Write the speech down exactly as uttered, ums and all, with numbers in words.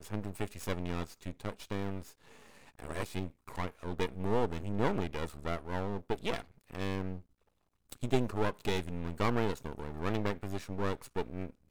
one hundred fifty-seven yards, two touchdowns, or actually quite a little bit more than he normally does with that role. But yeah, um, he didn't co-opt David Montgomery. That's not the way the running back position works, but